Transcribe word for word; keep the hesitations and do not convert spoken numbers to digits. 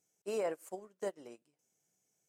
erforderlig